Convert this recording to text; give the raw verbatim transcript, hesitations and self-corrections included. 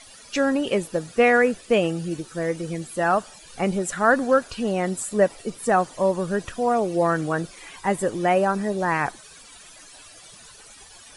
Journey is the very thing, he declared to himself, and his hard-worked hand slipped itself over her toil-worn one as it lay on her lap.